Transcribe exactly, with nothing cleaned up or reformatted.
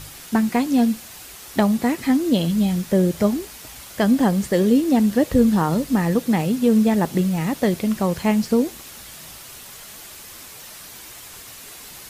Băng cá nhân. Động tác hắn nhẹ nhàng từ tốn, cẩn thận xử lý nhanh vết thương hở mà lúc nãy Dương Gia Lập bị ngã từ trên cầu thang xuống.